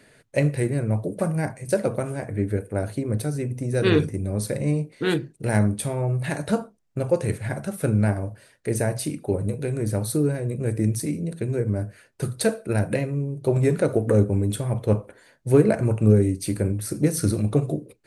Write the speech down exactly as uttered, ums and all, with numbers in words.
Em thấy là nó cũng quan ngại, rất là quan ngại về việc là khi mà ChatGPT ra đời Ừ. thì nó sẽ Ừ. làm cho hạ thấp, nó có thể phải hạ thấp phần nào cái giá trị của những cái người giáo sư hay những người tiến sĩ, những cái người mà thực chất là đem cống hiến cả cuộc đời của mình cho học thuật, với lại một người chỉ cần sự biết sử dụng một công cụ.